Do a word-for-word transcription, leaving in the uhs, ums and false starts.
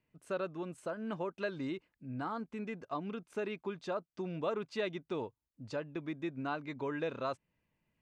ಅಮೃತ್ಸರದ್ ಒಂದ್ ಸಣ್ಣ್ ಹೋಟ್ಲಲ್ಲಿ ನಾನ್ ತಿಂದಿದ್ ಅಮೃತ್ಸರೀ ಕುಲ್ಚಾ ತುಂಬಾ ರುಚ್ಯಾಗಿತ್ತು. ಜಡ್ಡ್ ಬಿದ್ದಿದ್ ನಾಲ್ಗೆಗೊಳ್ಳೆ ರಸ